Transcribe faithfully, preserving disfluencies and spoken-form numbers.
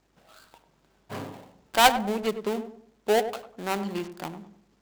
как будет тупок на английском